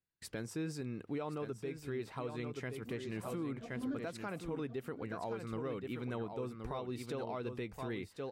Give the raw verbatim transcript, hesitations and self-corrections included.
expenses, and we all know the big three is housing, transportation, and food, but that's kind of totally different when you're always on the road, even though those probably still are the big three.